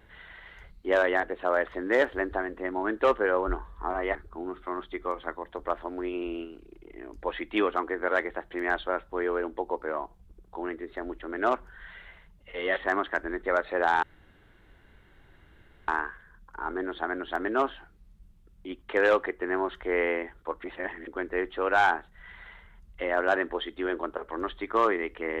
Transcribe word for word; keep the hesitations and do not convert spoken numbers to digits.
y ahora ya empezaba a descender lentamente de momento, pero bueno, ahora ya con unos pronósticos a corto plazo muy eh, positivos, aunque es verdad que estas primeras horas puede llover un poco, pero con una intensidad mucho menor. Eh, ya sabemos que la tendencia va a ser a, a, a menos, a menos, a menos, y creo que tenemos que, por primera vez en cincuenta y ocho horas, eh, hablar en positivo en cuanto al pronóstico y de que